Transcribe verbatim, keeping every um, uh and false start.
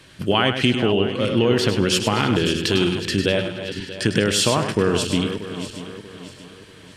why people, uh, lawyers have responded to, to that, to their softwares be